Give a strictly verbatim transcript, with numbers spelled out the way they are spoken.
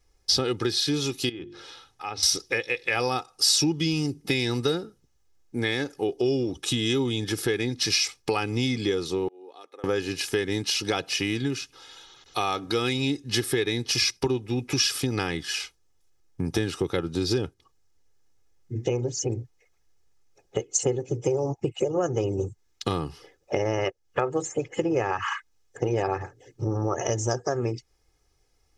Eu preciso que as, ela subentenda, né, ou, ou que eu, em diferentes planilhas ou através de diferentes gatilhos, uh, ganhe diferentes produtos finais. Entende o que eu quero dizer? Entendo, sim. Sendo que tem um pequeno adendo. Ah. É, para você criar, criar uma, exatamente